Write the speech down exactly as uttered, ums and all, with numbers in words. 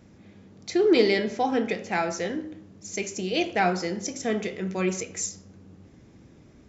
two million four hundred thousand sixty eight thousand six hundred and forty six